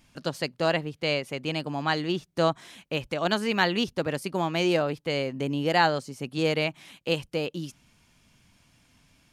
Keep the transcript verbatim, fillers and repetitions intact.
ciertos sectores, viste, se tiene como mal visto, este, o no sé si mal visto, pero sí como medio, viste, denigrado, si se quiere, este, y